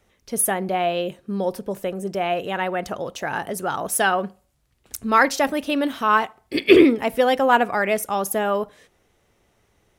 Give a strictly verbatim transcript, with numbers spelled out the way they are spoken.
to Sunday, multiple things a day, and I went to Ultra as well. So March definitely came in hot. I feel like a lot of artists also